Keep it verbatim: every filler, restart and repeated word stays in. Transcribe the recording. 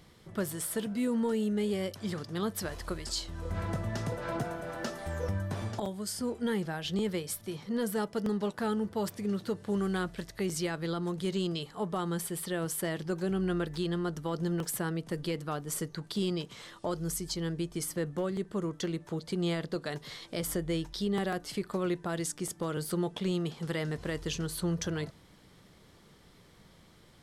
Pa za Srbiju, moje ime je Ljudmila Cvetković. Ovo su najvažnije vesti. Na Zapadnom Balkanu postignuto puno napretka, izjavila Mogherini. Obama se sreo sa Erdoganom na marginama dvodnevnog samita G dvadeset u Kini. Odnosi će nam biti sve bolji, poručili Putin i Erdogan. S A D i Kina ratifikovali Pariski sporazum o klimi. Vreme pretežno sunčano.